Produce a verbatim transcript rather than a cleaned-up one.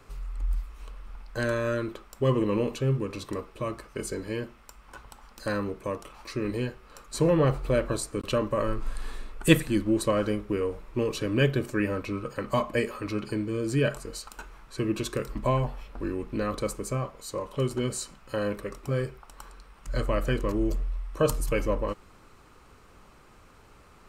And where we're going to launch in, we're just going to plug this in here, and we'll plug true in here. So when my player presses the jump button, if he's wall sliding, we'll launch him negative three hundred and up eight hundred in the z-axis. So if we just click compile, we will now test this out. So I'll close this and click play. If I face my wall, press the spacebar button,